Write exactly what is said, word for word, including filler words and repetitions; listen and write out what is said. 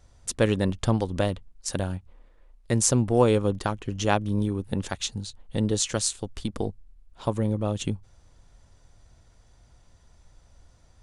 "It's better than a tumble to bed," said I, "and some boy of a doctor jabbing you with infections, and distrustful people hovering about you."